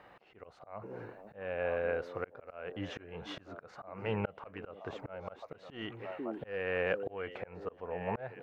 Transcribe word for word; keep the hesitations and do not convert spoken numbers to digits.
ヒロさん、えー、それから伊集院静香さん、みんな旅立ってしまいましたし、えー、大江健三郎もね